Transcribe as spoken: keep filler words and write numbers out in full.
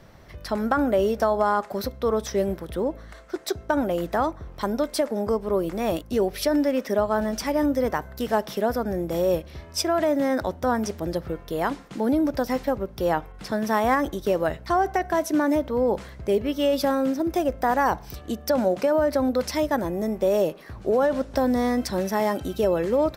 전방 레이더와 고속도로 주행 보조, 후측방 레이더, 반도체 공급으로 인해 이 옵션들이 들어가는 차량들의 납기가 길어졌는데 칠월에는 어떠한지 먼저 볼게요. 모닝부터 살펴볼게요. 전사양 이 개월, 사월달까지만 해도 내비게이션 선택에 따라 이 점 오 개월 정도 차이가 났는데 오월부터는 전사양 이 개월로